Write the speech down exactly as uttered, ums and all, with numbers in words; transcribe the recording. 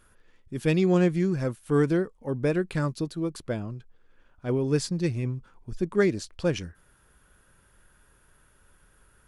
If any one of you have further or better counsel to expound, I will listen to him with the greatest pleasure."